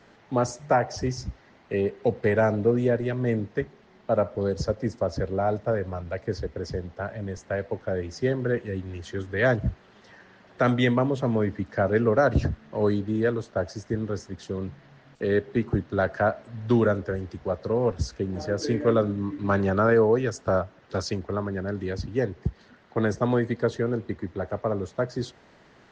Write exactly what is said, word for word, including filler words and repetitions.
más taxis eh, operando diariamente para poder satisfacer la alta demanda que se presenta en esta época de diciembre y a inicios de año. También vamos a modificar el horario. Hoy día los taxis tienen restricción eh, pico y placa durante veinticuatro horas, que inicia a las cinco de la mañana de hoy hasta las cinco de la mañana del día siguiente. Con esta modificación, el pico y placa para los taxis